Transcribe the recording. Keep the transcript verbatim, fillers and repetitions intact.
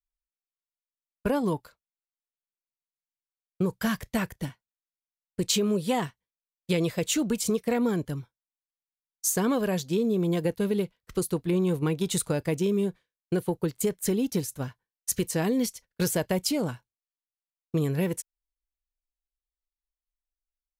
Пролог. Ну как так-то? Почему я? Я не хочу быть некромантом. С самого рождения меня готовили к поступлению в магическую академию на факультет целительства, специальность красота тела. Мне нравится